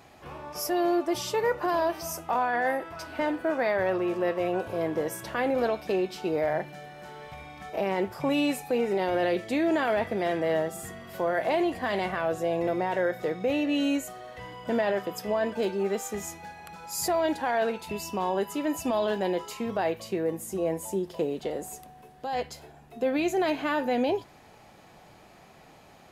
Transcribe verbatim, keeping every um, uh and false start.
So the sugar puffs are temporarily living in this tiny little cage here. And please, please know that I do not recommend this for any kind of housing, no matter if they're babies, no matter if it's one piggy. This is so entirely too small. It's even smaller than a two by two in C N C cages. But the reason I have them in